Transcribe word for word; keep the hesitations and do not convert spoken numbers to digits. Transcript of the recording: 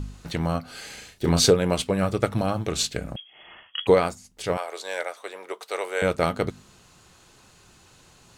těma, těma silnýma, aspoň já to tak mám prostě, no. Jako já třeba hrozně rád chodím k doktorovi a tak, aby